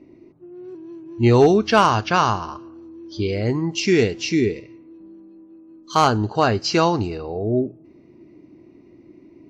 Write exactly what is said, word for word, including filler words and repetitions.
牛喳喳，田雀雀，汉快敲牛。